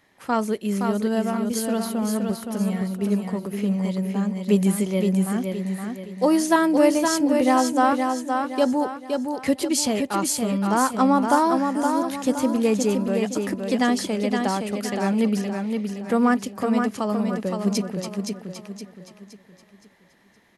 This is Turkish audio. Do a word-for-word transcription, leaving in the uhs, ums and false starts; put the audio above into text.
fazla izliyordu fazla ve izliyordu ben bir süre sonra, sonra bıktım yani, yani bilim kurgu yani, filmlerinden ve, ve dizilerinden. dizilerinden. O yüzden böyle o yüzden şimdi böyle biraz daha biraz daha ya bu ya bu kötü bir şey kötü aslında, bir şey aslında ama daha ama hızlı tüketebileceğim böyle akıp böyle giden akıp şeyleri giden daha şeyleri çok seviyorum. Ne bileyim, ne bileyim. Romantik komedi falan oluyor böyle vıcık vıcık vıcık vıcık vıcık vıcık.